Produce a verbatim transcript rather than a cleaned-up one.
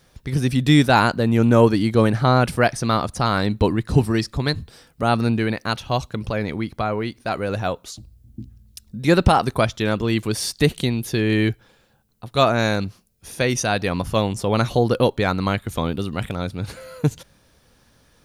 Because if you do that, then you'll know that you're going hard for X amount of time, but recovery's coming, rather than doing it ad hoc and playing it week by week. That really helps. The other part of the question, I believe, was sticking to... I've got um, Face I D on my phone, so when I hold it up behind the microphone, it doesn't recognise me.